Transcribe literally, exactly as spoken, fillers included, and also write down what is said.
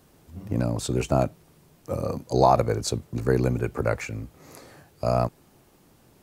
you know, so there's not uh, a lot of it. It's a very limited production. Uh,